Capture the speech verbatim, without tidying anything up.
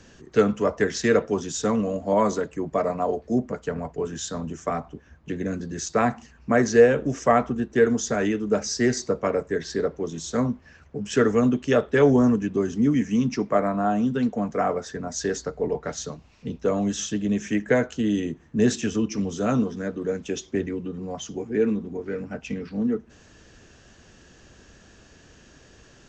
tanto a terceira posição honrosa que o Paraná ocupa, que é uma posição de fato de grande destaque, mas é o fato de termos saído da sexta para a terceira posição, observando que até o ano de dois mil e vinte o Paraná ainda encontrava-se na sexta colocação. Então, isso significa que, nestes últimos anos, né, durante este período do nosso governo, do governo Ratinho Júnior,